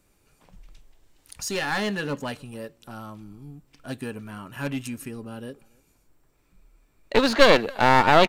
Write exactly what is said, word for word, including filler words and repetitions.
So yeah, I ended up liking it um, a good amount. How did you feel about it? It was good. Uh, I like